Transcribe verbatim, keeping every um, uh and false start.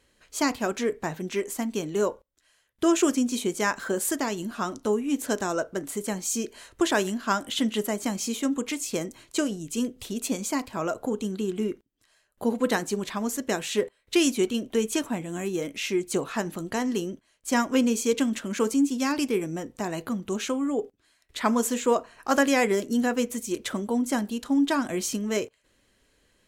下调至 百分之三点六。多数经济学家和四大银行都预测到了本次降息，不少银行甚至在降息宣布之前就已经提前下调了固定利率。国库部长吉姆·查莫斯表示，这一决定对借款人而言是久旱逢甘霖，将为那些正承受经济压力的人们带来更多收入。查莫斯说，澳大利亚人应该为自己成功降低通胀而欣慰。